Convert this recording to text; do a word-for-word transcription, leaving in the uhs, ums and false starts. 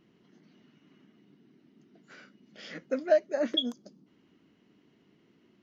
The fact that it was